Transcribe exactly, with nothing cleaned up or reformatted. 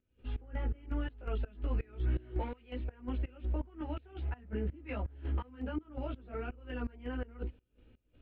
fuera de nuestros estudios. Hoy esperamos cielos poco nubosos al principio, aumentando nubosos a lo largo de la mañana de norte.